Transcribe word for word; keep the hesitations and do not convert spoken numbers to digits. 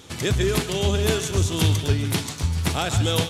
If he'll blow his whistle, please. I smell